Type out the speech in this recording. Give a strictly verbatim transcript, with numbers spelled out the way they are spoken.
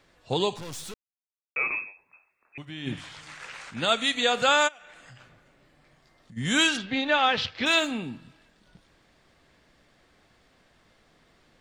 Holocaust'u bu bir. Namibya'da yüz bini aşkın